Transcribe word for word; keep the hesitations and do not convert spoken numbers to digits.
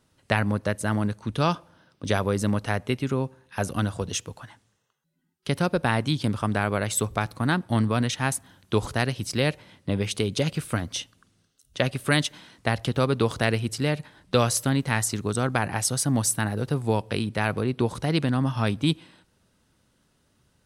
در مدت زمان کوتاه جوایز متعددی رو از آن خودش بکنه. کتاب بعدی که میخوام دربارش صحبت کنم عنوانش هست دختر هیتلر، نوشته جکی فرنچ. جکی فرنچ در کتاب دختر هیتلر داستانی تاثیرگذار بر اساس مستندات واقعی درباره دختری به نام هایدی